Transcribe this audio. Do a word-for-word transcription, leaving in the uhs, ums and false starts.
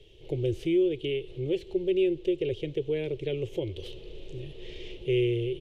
convencido de que no es conveniente que la gente pueda retirar los fondos. Eh,